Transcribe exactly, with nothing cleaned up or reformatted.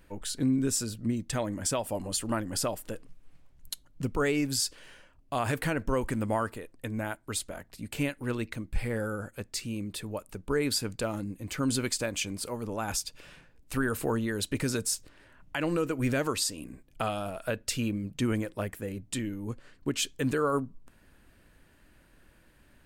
folks, and this is me telling myself, almost reminding myself, that the Braves uh, have kind of broken the market in that respect. You can't really compare a team to what the Braves have done in terms of extensions over the last three or four years, because it's, I don't know that we've ever seen uh, a team doing it like they do, which, and there are